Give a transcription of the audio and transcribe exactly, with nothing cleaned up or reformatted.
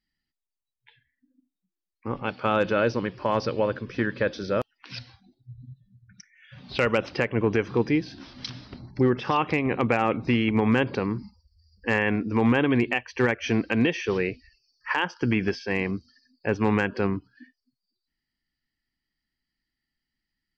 Well, I apologize. Let me pause it while the computer catches up. Sorry about the technical difficulties. We were talking about the momentum, and the momentum in the x direction initially has to be the same as momentum